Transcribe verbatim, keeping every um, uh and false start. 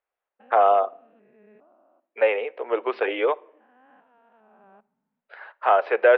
हाँ। नहीं नहीं, तुम बिल्कुल सही हो। हाँ, सिद्धार्थ